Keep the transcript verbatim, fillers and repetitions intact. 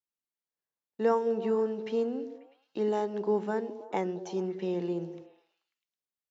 Leong Yoon Pin, Elangovan and Tin Pei Lin.